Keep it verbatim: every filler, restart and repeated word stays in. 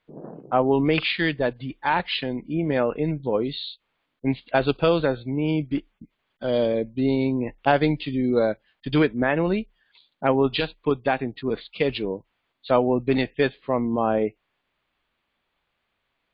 I will make sure that the action email invoice, as opposed as me be, uh, being having to do uh, to do it manually, I will just put that into a schedule. So I will benefit from my